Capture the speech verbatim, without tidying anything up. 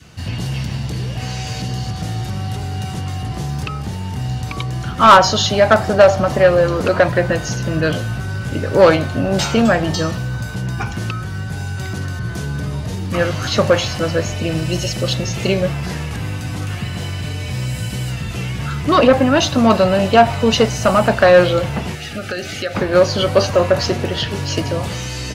А, слушай, я как-то, да, смотрела его, конкретно этот стрим даже. Ой, не стрим, а видео. Мне уже все хочется назвать стримом, везде сплошные стримы. Ну, я понимаю, что мода, но я, получается, сама такая же. Ну, то есть я появилась уже после того, как все перешли, все дела.